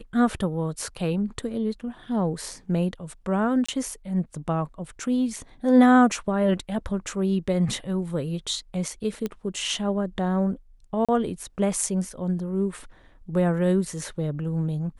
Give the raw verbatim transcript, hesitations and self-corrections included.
afterwards came to a little house made of branches and the bark of trees. A large wild apple tree bent over it as if it would shower down all its blessings on the roof where roses were blooming.